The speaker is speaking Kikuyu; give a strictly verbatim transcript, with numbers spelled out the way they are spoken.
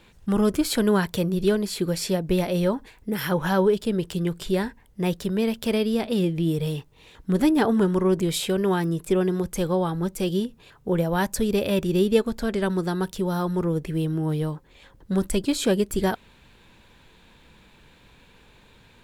Mũrũthi ũcio nĩ wakenirio nĩ ciugo cia mbĩa ĩyo na hau hau ĩkĩmĩkinyũkia na ĩkĩmĩrekereria ĩthiĩre. Mũthenya ũmwe mũrũthi ũcio nĩ wanyitirwo nĩ mũtego wa mũtegi ũrĩa watũire erirĩirie gũtwarĩra mũthamaki wao mũrũthi wĩ muoyo. Mũtegi ũcio agĩtiga